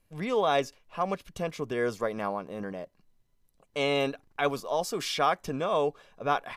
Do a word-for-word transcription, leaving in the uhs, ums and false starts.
realize how much potential there is right now on the internet. And I was also shocked to know about